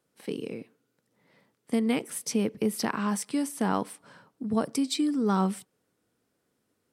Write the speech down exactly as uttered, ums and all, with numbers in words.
for you. The next tip is to ask yourself, what did you love